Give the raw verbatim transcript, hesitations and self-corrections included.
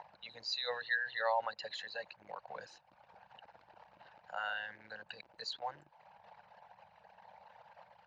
you can see over here, here are all my textures I can work with. I'm gonna pick this one.